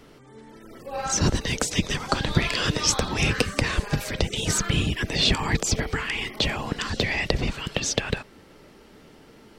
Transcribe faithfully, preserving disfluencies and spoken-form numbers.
So the next thing that we're going to bring on is the wig cap for Denise B and the shorts for Brian Joe, not Dread, if you've understood it.